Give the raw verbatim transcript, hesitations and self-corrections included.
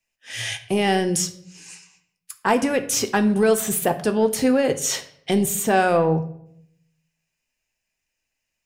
And I do it, too, I'm real susceptible to it. And so